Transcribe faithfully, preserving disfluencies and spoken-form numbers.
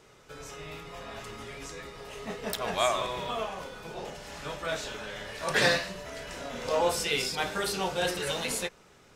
Oh wow. So, cool. No pressure there. Okay. Well, we'll see. My personal best is only six.